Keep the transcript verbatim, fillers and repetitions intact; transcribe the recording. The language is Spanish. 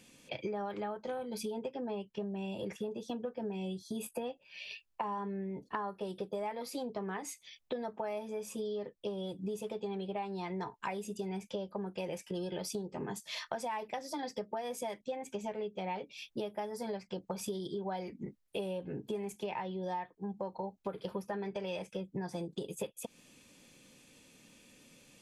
Lo, lo otro, lo siguiente que me, que me, el siguiente ejemplo que me dijiste, um, ah, ok, que te da los síntomas, tú no puedes decir, eh, dice que tiene migraña, no, ahí sí tienes que como que describir los síntomas. O sea, hay casos en los que puedes ser, tienes que ser literal y hay casos en los que pues sí, igual eh, tienes que ayudar un poco porque justamente la idea es que nos entiendan.